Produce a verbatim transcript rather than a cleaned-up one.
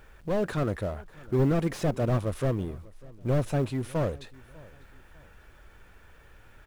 Well, Connachar, we will not accept that offer from you, nor thank you for it.